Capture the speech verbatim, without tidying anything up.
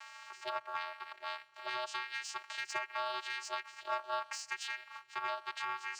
Technologies like networks, stitching,